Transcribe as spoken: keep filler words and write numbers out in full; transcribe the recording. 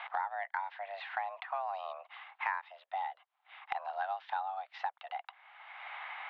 Robert offered his friend Toline half his bed, and the little fellow accepted it.